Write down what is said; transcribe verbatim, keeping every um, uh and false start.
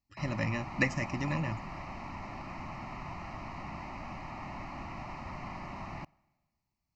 Hay là bạn, a, đang xài kem chống nắng nào?